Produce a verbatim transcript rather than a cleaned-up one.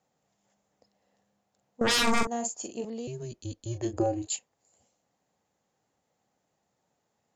лана настя ивлеева и ида галич